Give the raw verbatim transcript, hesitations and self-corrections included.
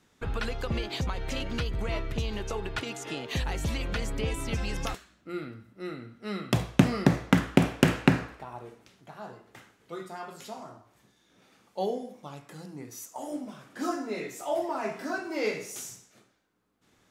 My picnic, grab pen to throw the pigskin. I slick wrist, dead serious about. Mm, mm, mm, mm. Got it, got it. Three times a charm. Oh my goodness. Oh my goodness. Oh my goodness.